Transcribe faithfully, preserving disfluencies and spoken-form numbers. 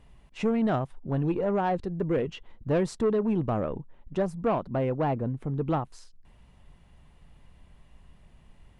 Sure enough, when we arrived at the bridge, there stood a wheelbarrow, just brought by a wagon from the bluffs.